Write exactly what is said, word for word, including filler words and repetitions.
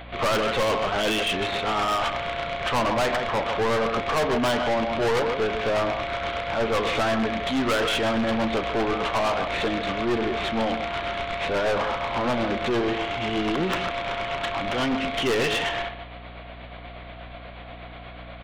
Friday talk I had issues uh, trying to make a crop for it. I could probably make one for it, but uh, as I was saying, with the gear ratio and then once I pulled it apart it seems a little bit small. So what I'm going to do is I'm going to get